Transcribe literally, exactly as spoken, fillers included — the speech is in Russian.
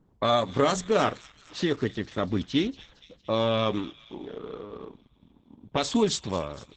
А в разгар всех этих событий посольство